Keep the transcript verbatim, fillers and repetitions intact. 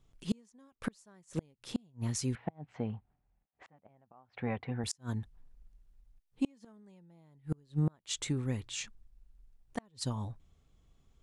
"He is not precisely a king, as you fancy," said Anne of Austria to her son. "He is only a man who is much too rich. That is all."